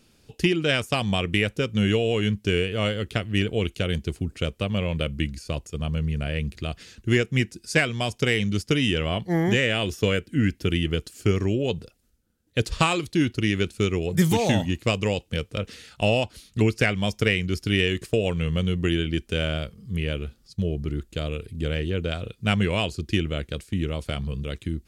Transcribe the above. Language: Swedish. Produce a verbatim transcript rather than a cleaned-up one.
Till det här samarbetet nu, jag har ju inte, jag, jag kan, vi orkar inte fortsätta med de där byggsatserna med mina enkla. Du vet, mitt Selmas träindustrier va? Mm. Det är alltså ett utrivet förråd. Ett halvt utrivet förråd på tjugo kvadratmeter. Ja, och Selmas träindustri är ju kvar nu, men nu blir det lite mer småbrukargrejer där. Nej, men jag har alltså tillverkat fyra till femhundra kub